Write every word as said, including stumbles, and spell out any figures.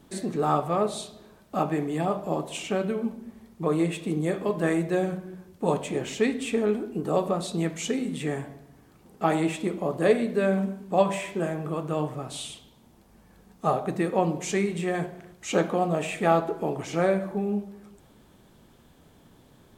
dla was, abym ja odszedł, bo jeśli nie odejdę, Pocieszyciel do was nie przyjdzie, a jeśli odejdę, poślę go do was. A gdy on przyjdzie, przekona świat o grzechu,